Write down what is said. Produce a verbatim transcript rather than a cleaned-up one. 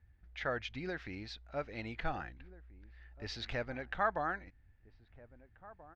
charge dealer fees of any kind. This is Kevin at Car Barn.